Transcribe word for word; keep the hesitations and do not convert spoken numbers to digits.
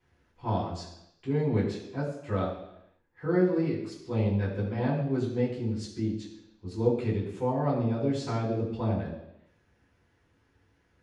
Pause, during which Ethra hurriedly explained that the man who was making the speech was located far on the other side of the planet.